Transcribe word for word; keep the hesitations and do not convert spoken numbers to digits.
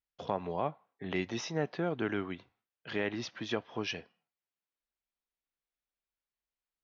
Trois mois, les dessinateurs de Loewy réalisent plusieurs projets.